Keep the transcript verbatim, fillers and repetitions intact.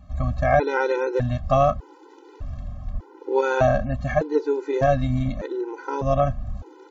وتعالى على هذا اللقاء، ونتحدث في هذه المحاضرة